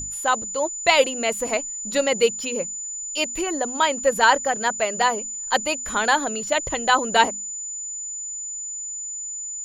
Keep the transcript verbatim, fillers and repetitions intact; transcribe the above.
ਸਭ ਤੋਂ ਭੈੜੀ ਮੈੱਸ ਹੈ ਜੋ ਮੈਂ ਦੇਖੀ ਹੈ। ਇੱਥੇ ਲੰਮਾ ਇੰਤਜ਼ਾਰ ਕਰਨਾ ਪੈਂਦਾ ਹੈ ਅਤੇ ਖਾਣਾ ਹਮੇਸ਼ਾ ਠੰਡਾ ਹੁੰਦਾ ਹੈ।